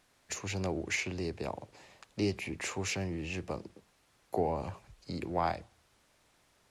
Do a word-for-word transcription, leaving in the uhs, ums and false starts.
出身的武士列表列举出生于日本国以外